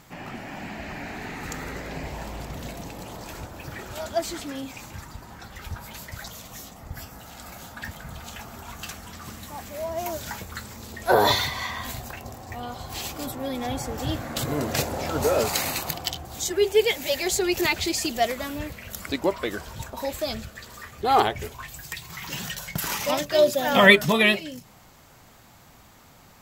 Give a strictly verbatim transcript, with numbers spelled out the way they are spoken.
That's just me. Ugh. Uh, it goes really nice and deep. Mm, sure does. Should we dig it bigger so we can actually see better down there? Dig what bigger? The whole thing. No, actually. It goes, uh, all right, plug it in.